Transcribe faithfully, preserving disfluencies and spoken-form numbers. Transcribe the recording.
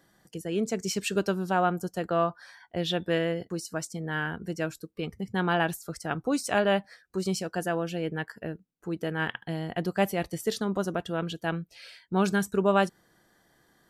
takie zajęcia, gdzie się przygotowywałam do tego, żeby pójść właśnie na Wydział Sztuk Pięknych. Na malarstwo chciałam pójść, ale później się okazało, że jednak pójdę na edukację artystyczną, bo zobaczyłam, że tam można spróbować.